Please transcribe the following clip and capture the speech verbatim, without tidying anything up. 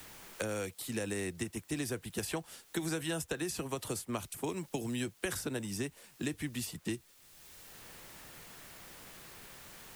euh, qu'il allait détecter les applications que vous aviez installées sur votre smartphone pour mieux personnaliser les publicités